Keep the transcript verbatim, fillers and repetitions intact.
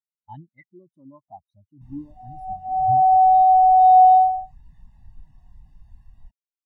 आनी एकलो चलो कापसाचो गुळो आनी सरबत घेवन आशिल्लो।